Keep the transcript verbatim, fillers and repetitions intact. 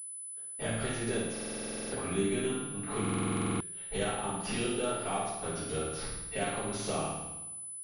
Herr Präsident, Kolleginnen und Kollegen, Herr amtierender Ratspräsident, Herr Kommissar!